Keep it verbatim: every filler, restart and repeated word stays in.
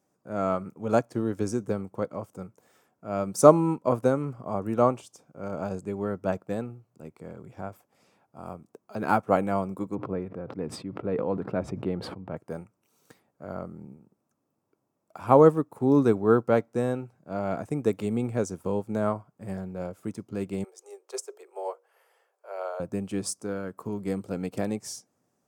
Um, we like to revisit them quite often. Um, some of them are relaunched uh, as they were back then. Like uh, we have um, an app right now on Google Play that lets you play all the classic games from back then. Um, However cool they were back then, uh, I think that gaming has evolved now, and uh, free to play games need just a bit more uh, than just uh, cool gameplay mechanics.